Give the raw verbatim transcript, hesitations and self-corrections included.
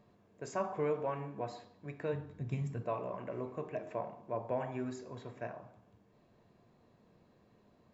The South Korea won was weaker against the dollar on the local platform while bond yields also fell.